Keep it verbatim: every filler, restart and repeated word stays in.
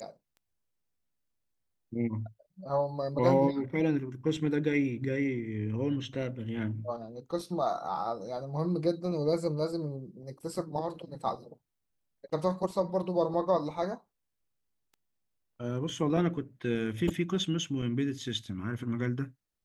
يعني. مم. هو م- مجال. وهو فعلا القسم ده جاي جاي هو المستقبل يعني. آه، يعني القسم ع- يعني مهم جدا، ولازم لازم نكتسب مهارته ونتعلمه. انت بتاخد كورسات برضو برمجة ولا حاجة؟ آه، بص والله انا كنت آه، في في قسم اسمه امبيدد سيستم، عارف المجال ده؟